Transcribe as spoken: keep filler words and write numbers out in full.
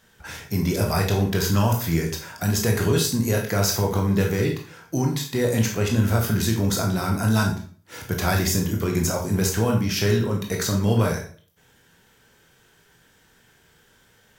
in die Erweiterung des Northfield, eines der größten Erdgasvorkommen der Welt, und der entsprechenden Verflüssigungsanlagen an Land. Beteiligt sind übrigens auch Investoren wie Shell und ExxonMobil.